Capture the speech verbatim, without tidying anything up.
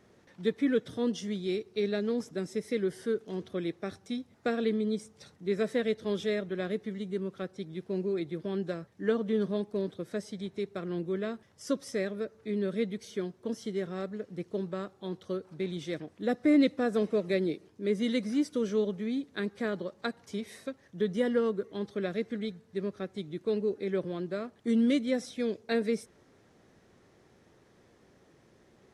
Depuis le trente juillet et l'annonce d'un cessez-le-feu entre les parties par les ministres des Affaires étrangères de la République démocratique du Congo et du Rwanda lors d'une rencontre facilitée par l'Angola, s'observe une réduction considérable des combats entre belligérants. La paix n'est pas encore gagnée, mais il existe aujourd'hui un cadre actif de dialogue entre la République démocratique du Congo et le Rwanda, une médiation investie